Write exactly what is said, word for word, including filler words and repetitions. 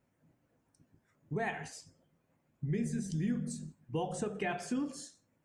Where's Missus Luke's box of capsules?